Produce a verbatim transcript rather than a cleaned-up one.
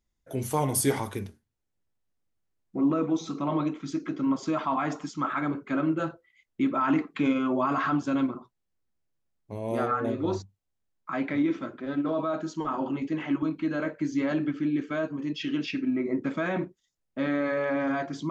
يكون فيها نصيحة كده. والله بص، طالما جيت في سكة النصيحة وعايز تسمع حاجة من الكلام ده، يبقى عليك آه، وعلى حمزة نمرة. يعني اه. بص، هيكيفك اللي هو بقى تسمع اغنيتين حلوين كده، ركز يا قلبي في اللي فات ما تنشغلش باللي انت فاهم. آه